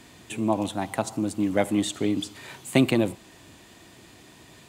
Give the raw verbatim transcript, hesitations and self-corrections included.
Models with our customers, new revenue streams, thinking of